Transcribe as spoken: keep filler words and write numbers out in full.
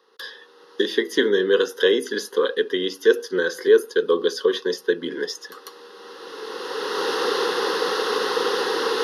Эффективное миростроительство — это естественное следствие долгосрочной стабильности.